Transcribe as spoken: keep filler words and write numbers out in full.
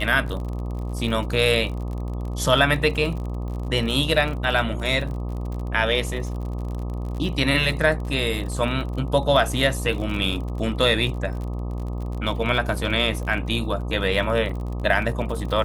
sino que solamente que denigran a la mujer a veces y tienen letras que son un poco vacías según mi punto de vista, no como las canciones antiguas que veíamos de grandes compositores.